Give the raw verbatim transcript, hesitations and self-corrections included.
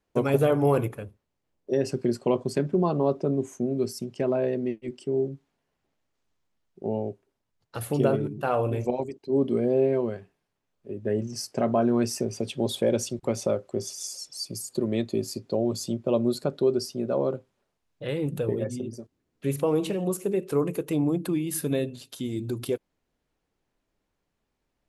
É mais Colocam, harmônica. é, só que eles colocam sempre uma nota no fundo, assim, que ela é meio que o, o A que fundamental, né? envolve tudo, é, ué. E daí eles trabalham essa, essa atmosfera, assim, com essa, com esse, esse instrumento, esse tom, assim, pela música toda, assim, é da hora É, então, pegar essa e visão. principalmente na música eletrônica tem muito isso, né, de que do que